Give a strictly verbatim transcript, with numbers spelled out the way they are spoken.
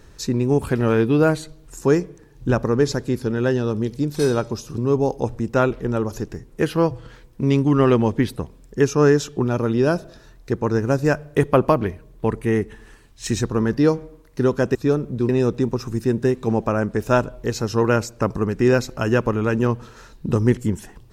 sin ningún género de dudas, fue la promesa que hizo en el año dos mil quince de la construcción de un nuevo hospital en Albacete. Eso ninguno lo hemos visto. Eso es una realidad que, por desgracia, es palpable, porque si se prometió, creo que atención de un tenido tiempo suficiente como para empezar esas obras tan prometidas allá por el año dos mil quince.